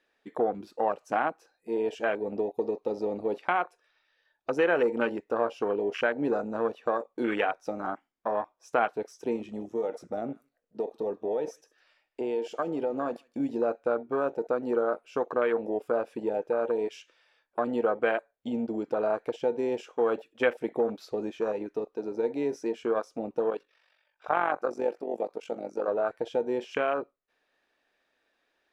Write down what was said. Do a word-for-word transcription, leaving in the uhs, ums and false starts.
Combs arcát, és elgondolkodott azon, hogy hát azért elég nagy itt a hasonlóság, mi lenne, hogyha ő játszaná a Star Trek Strange New Worlds-ben doktor Boyce-t, és annyira nagy ügy lett ebből, tehát annyira sok rajongó felfigyelt erre, és annyira beindult a lelkesedés, hogy Jeffrey Combshoz is eljutott ez az egész, és ő azt mondta, hogy hát azért óvatosan ezzel a lelkesedéssel.